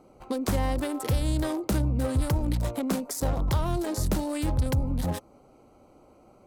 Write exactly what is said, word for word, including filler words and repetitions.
Want jij bent één op een miljoen en ik zal alles voor je doen.